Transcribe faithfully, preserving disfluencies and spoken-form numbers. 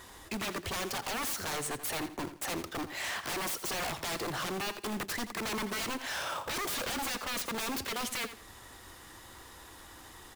über geplante Ausreisezentren. Eines soll auch bald in Hamburg in Betrieb genommen werden. Und unser Korrespondent berichtet